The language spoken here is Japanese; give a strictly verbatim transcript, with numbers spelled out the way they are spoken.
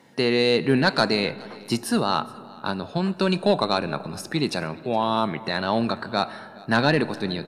てる中で、実はあの本当に効果があるのはこのスピリチュアルのポワーンみたいな音楽が流れることによっ